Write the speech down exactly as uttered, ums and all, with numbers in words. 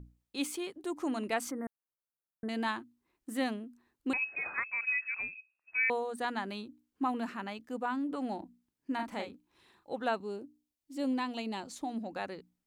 एसे दुखु मोनगासिनो मानोना जों ज' जानानै मावनो हानाय गोबां दङ, नाथाय अब्लाबो जों नांलायना सम हगारो।